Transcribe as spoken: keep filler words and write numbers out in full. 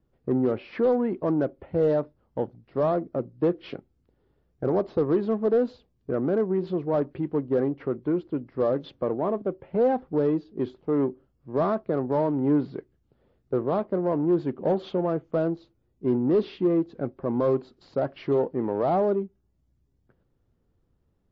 and you're surely on the path of drug addiction. And what's the reason for this? There are many reasons why people get introduced to drugs, but one of the pathways is through rock and roll music. The rock and roll music also, my friends, initiates and promotes sexual immorality.